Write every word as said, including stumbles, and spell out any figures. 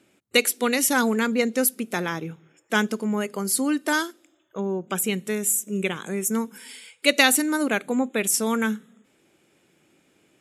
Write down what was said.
te expones a un ambiente hospitalario, tanto como de consulta o pacientes graves, ¿no? Que te hacen madurar como persona.